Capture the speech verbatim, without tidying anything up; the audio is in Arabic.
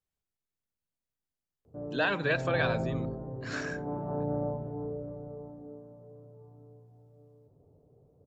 لا انا كنت قاعد اتفرج على هزيمه.